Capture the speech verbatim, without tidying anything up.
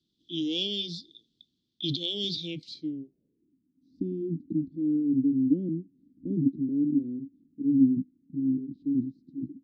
you always, you always have to save, compile, and then run, or the command line, and you make sure you